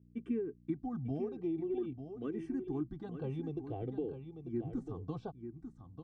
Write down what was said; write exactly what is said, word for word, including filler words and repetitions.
എനിക്ക് ഇപ്പോൾ ബോർഡ് ഗെയിമുകളിൽ മനുഷ്യരെ തോൽപ്പിക്കാൻ കഴിയുമെന്ന് കാണുമ്പോൾ എന്ത് സന്തോഷം എന്ത് സന്തോഷം